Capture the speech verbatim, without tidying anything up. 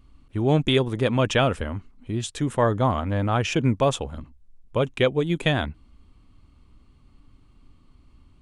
You won't be able to get much out of him. He's too far gone, and I shouldn't bustle him. But get what you can.